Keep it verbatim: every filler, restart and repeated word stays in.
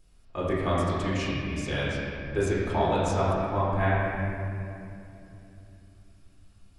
of the Constitution, he says. Does it call itself a compact?